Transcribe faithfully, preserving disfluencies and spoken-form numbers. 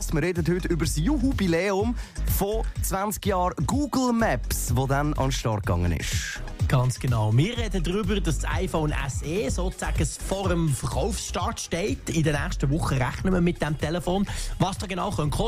Wir reden heute über das Jubiläum von zwanzig Jahren Google Maps, das dann an den Start gegangen ist. Ganz genau. Wir reden darüber, dass das iPhone S E sozusagen vor dem Verkaufsstart steht. In der nächsten Woche rechnen wir mit dem Telefon. Was da genau kosten